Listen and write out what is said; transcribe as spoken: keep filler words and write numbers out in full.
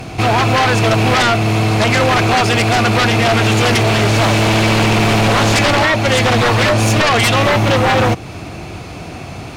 The hot water is going to pour out, and you don't want to cause any kind of burning damages to anyone yourself. Once you're going to open it, you're going to go real slow. You don't open it right away.